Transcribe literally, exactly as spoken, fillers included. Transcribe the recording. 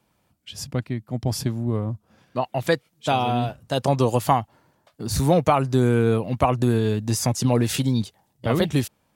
Je sais pas, qu'en pensez-vous euh, bon, en fait, t'as, t'attends de refin. Souvent, on parle de, on parle de, de sentiments, le feeling. Et ah en oui. fait, le